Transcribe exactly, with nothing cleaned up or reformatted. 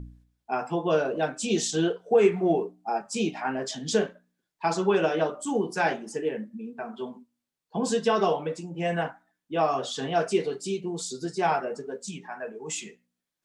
啊，透过让祭司会幕啊祭坛来成圣，他是为了要住在以色列人民当中，同时教导我们今天呢，要神要借着基督十字架的这个祭坛的流血，